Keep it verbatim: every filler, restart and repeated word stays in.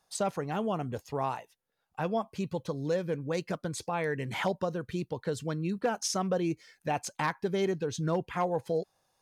suffering. I want them to thrive. I want people to live and wake up inspired and help other people. Because when you've got somebody that's activated, there's no powerful